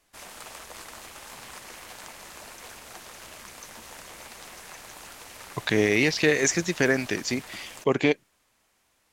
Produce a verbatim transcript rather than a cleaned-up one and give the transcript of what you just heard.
Ok, es que, es que es diferente, ¿sí? Porque